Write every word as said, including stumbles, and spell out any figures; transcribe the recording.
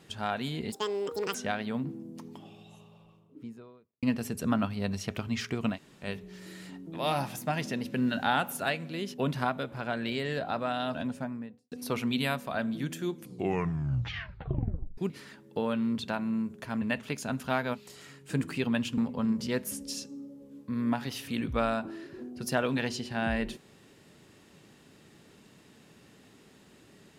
Charlie, ich bin siebenunddreißig Jahre jung. Oh, wieso klingelt das jetzt immer noch hier? Ich habe doch nicht Stören eingestellt. Boah, was mache ich denn? Ich bin ein Arzt eigentlich und habe parallel aber angefangen mit Social Media, vor allem YouTube. Und gut. Und dann kam eine Netflix-Anfrage, fünf queere Menschen. Und jetzt mache ich viel über soziale Ungerechtigkeit.